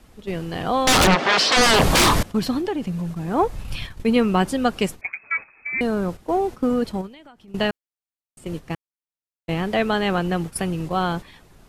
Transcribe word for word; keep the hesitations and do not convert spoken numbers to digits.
주였나요? 벌써 한 달이 된 건가요? 왜냐면 마지막 게스트였고 그 전에가 김다영 있으니까 네, 한 달 만에 만난 목사님과